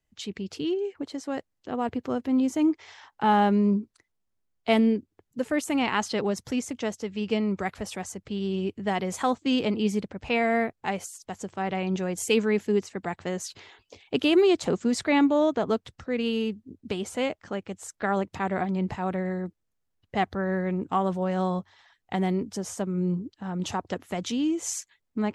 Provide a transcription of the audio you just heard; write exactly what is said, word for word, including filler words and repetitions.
G P T, which is what a lot of people have been using. Um, and the first thing I asked it was, please suggest a vegan breakfast recipe that is healthy and easy to prepare. I specified I enjoyed savory foods for breakfast. It gave me a tofu scramble that looked pretty basic, like it's garlic powder, onion powder, pepper, and olive oil, and then just some um, chopped up veggies. I'm like,